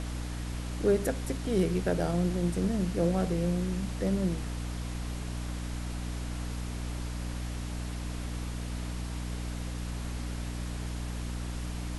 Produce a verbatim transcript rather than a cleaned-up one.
왜 짝짓기 얘기가 나오는지는 영화 내용 때문이에요.